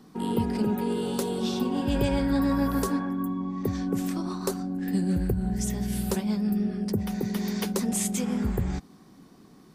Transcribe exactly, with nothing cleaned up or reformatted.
You can be here for who's a friend and still